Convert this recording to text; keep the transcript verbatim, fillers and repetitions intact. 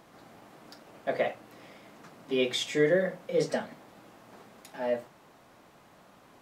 Okay, the extruder is done. I've